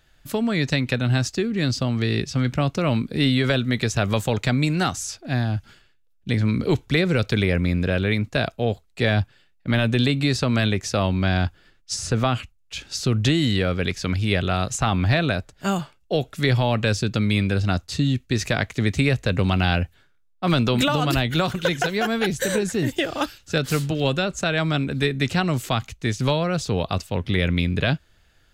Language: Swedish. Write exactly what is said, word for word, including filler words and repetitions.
Får man ju tänka, den här studien som vi, som vi pratar om är ju väldigt mycket så här vad folk kan minnas. Eh, liksom, upplever du att du ler mindre eller inte? Och eh, jag menar, det ligger ju som en liksom eh, svart sordi över liksom hela samhället. Oh. Och vi har dessutom mindre såna här typiska aktiviteter då man är ja men då, då man är glad liksom. Ja men visst, det är precis. Ja. Så jag tror både att så här, ja men det, det kan nog faktiskt vara så att folk ler mindre.